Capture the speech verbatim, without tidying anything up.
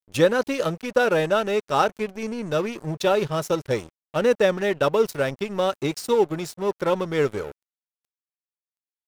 જેનાથી અંકિતા રૈનાને કારકિર્દીની નવી ઊંચાઈ હાંસલ થઈ અને તેમણે ડબલ્સ રેન્કિંગમાં એકસો ઓગણીસમો ક્રમ મેળવ્યો.